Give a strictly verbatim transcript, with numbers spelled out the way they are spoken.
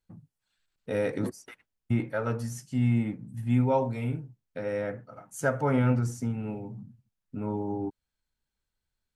É, eu, e ela disse que viu alguém é, se apoiando assim no, no